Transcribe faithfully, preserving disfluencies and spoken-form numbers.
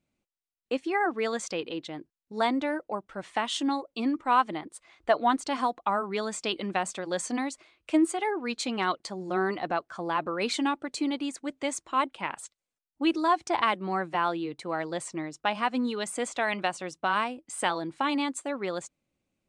If you're a real estate agent, lender, or professional in Providence that wants to help our real estate investor listeners, consider reaching out to learn about collaboration opportunities with this podcast. We'd love to add more value to our listeners by having you assist our investors buy, sell, and finance their real estate.